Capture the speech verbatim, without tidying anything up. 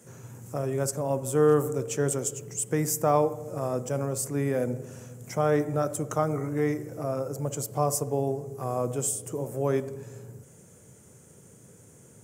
Uh, you guys can observe the chairs are spaced out uh, generously, and try not to congregate uh, as much as possible uh, just to avoid